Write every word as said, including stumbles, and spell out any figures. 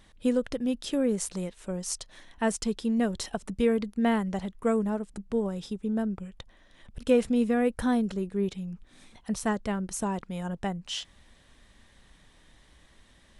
He looked at me curiously at first, as taking note of the bearded man that had grown out of the boy he remembered, but gave me very kindly greeting, and sat down beside me on a bench.